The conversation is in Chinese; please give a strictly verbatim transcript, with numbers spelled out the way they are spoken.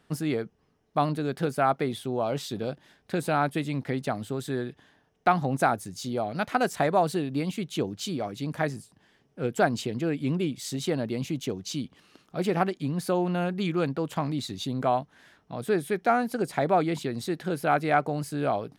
公司也帮这个特斯拉背书啊，而使得特斯拉最近可以讲说是当红炸子鸡啊。那它的财报是连续九季啊，已经开始呃赚钱，就是盈利实现了连续九季，而且它的营收呢、利润都创历史新高哦。所以，所以当然这个财报也显示特斯拉这家公司啊，